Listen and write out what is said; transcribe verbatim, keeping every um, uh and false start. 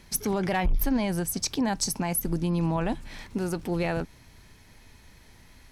Стова граница не е за всички. Над шестнайсет години, моля, да заповядат.